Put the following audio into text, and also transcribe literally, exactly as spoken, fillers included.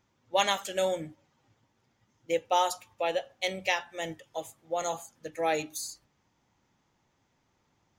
One afternoon, they passed by the encampment of one of the tribes.